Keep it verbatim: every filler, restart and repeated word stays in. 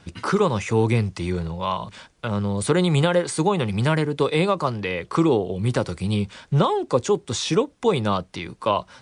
黒の表現っていうのが、あの、それに見慣れる、すごいのに見慣れると映画館で黒を見た時に、なんかちょっと白っぽいなっていうか、